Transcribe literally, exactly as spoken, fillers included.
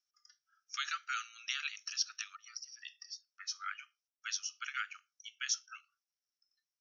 Fue campeón mundial en tres categorías diferentes: peso gallo, peso supergallo y peso pluma.